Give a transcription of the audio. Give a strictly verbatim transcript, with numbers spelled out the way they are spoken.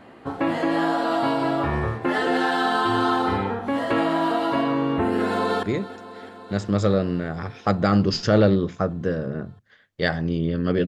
بيت ناس مثلا حد عنده شلل، حد يعني ما